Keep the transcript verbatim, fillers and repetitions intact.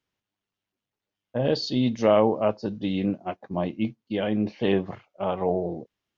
Es i draw at y dyn ac mae ugain llyfr ar ôl.